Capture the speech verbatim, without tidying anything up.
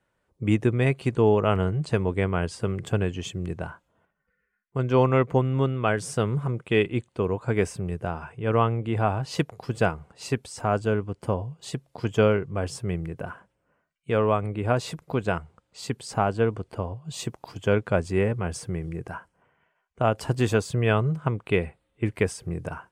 믿음의 기도라는 제목의 말씀 전해주십니다. 먼저 오늘 본문 말씀 함께 읽도록 하겠습니다. 열왕기하 십구 장 십사 절부터 십구 절 말씀입니다. 열왕기하 십구 장 십사 절부터 십구 절까지의 말씀입니다. 다 찾으셨으면 함께 읽겠습니다.